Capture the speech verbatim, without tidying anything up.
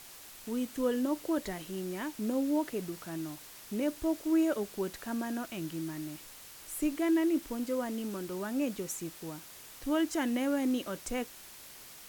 Wi thuol nokuot ahinya nowuok e dukano. Ne pok wiye okuot kamano e ngimane. Sigana ni puonjowa ni mondo wang'e josikwa. Thuol cha newe ni otek